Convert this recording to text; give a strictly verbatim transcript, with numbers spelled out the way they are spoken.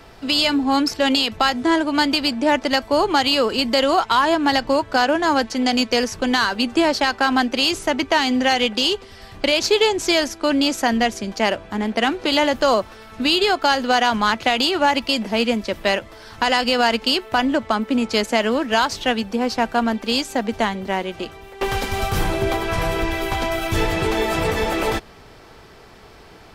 VM homes లోని పద్నాలుగు మంది విద్యార్థులకు మరియు ఇద్దరు ఆయమ్మలకు కరోనా వచ్చిందని తెలుసుకున్న విద్యాశాఖ మంత్రి సబితా ఇంద్రారెడ్డి రెసిడెన్షియల్ స్కూల్ ని సందర్శించారు. అనంతరం పిల్లలతో వీడియో కాల్ ద్వారా మాట్లాడి వారికి ధైర్యం చెప్పారు. అలాగే వారికి పండ్లు పంపిణీ చేశారు రాష్ట్ర విద్యాశాఖ మంత్రి సబితా ఇంద్రారెడ్డి.